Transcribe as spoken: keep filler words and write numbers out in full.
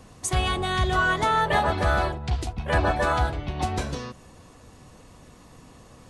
سينال على رمضان رمضان